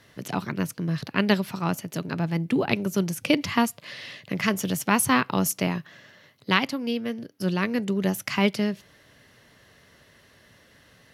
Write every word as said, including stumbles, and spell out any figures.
wird es auch anders gemacht, andere Voraussetzungen. Aber wenn du ein gesundes Kind hast, dann kannst du das Wasser aus der Leitung nehmen, solange du das kalte